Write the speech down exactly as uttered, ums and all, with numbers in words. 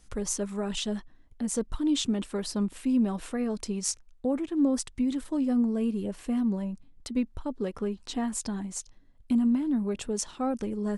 Empress of Russia, as a punishment for some female frailties, ordered a most beautiful young lady of family to be publicly chastised, in a manner which was hardly less